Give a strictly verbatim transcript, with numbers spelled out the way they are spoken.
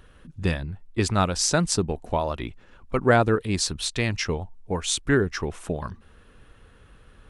then, is not a sensible quality, but rather a substantial or spiritual form.